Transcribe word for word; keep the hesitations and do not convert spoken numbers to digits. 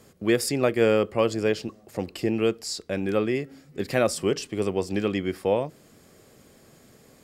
We have seen like a prioritization from Kindred and Nidalee. It kind of switched because it was Nidalee before.